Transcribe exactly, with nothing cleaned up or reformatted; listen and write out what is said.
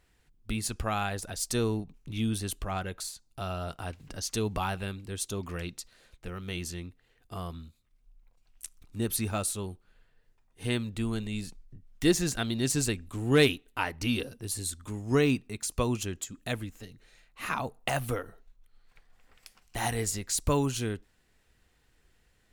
be surprised. I still use his products. Uh, I, I still buy them. They're still great. They're amazing. Um, Nipsey Hussle, him doing these. This is, I mean, this is a great idea. This is great exposure to everything. However, that is exposure